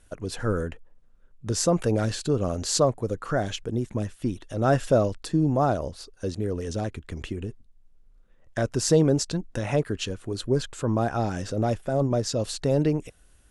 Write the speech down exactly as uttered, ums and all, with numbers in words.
that was heard. The something I stood on sunk with a crash beneath my feet, and I fell two miles, as nearly as I could compute it. At the same instant the handkerchief was whisked from my eyes, and I found myself standing